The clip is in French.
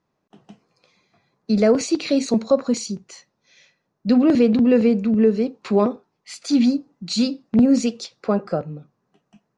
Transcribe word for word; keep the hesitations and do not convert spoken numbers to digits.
Il a aussi créé son propre site, w w w point stevie g music point com.